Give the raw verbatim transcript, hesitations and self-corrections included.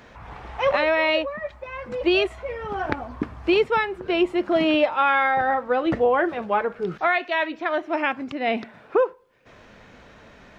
Anyway, these these ones basically are really warm and waterproof. All right, Gabby, tell us what happened today. Whew.